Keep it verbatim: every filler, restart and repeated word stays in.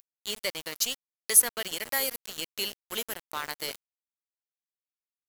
இந்த நிகழ்ச்சி டிசம்பர் இரண்டாயிரத்தி எட்டில் ஒளிபரப்பானது.